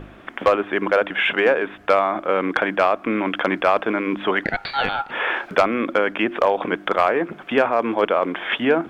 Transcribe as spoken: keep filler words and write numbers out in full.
weil es eben relativ schwer ist, da ähm, Kandidaten und Kandidatinnen zu rekrutieren. Dann äh, geht es auch mit drei. Wir haben heute Abend vier